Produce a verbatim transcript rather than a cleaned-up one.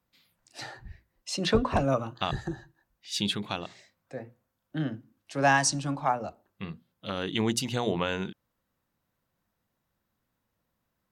新春快乐吧！啊，新春快乐！对，嗯，祝大家新春快乐。嗯，呃，因为今天我们